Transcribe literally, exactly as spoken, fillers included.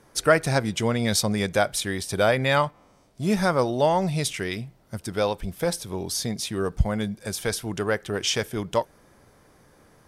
It's great to have you joining us on the Adapt series today. Now, you have a long history of developing festivals since you were appointed as Festival Director at Sheffield Dock.